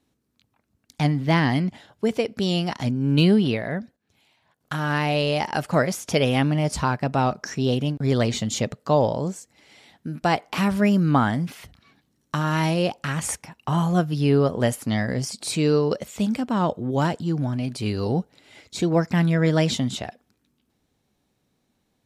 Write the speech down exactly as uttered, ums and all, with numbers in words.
And then with it being a new year, I, of course, today I'm going to talk about creating relationship goals. But every month, I ask all of you listeners to think about what you want to do to work on your relationship.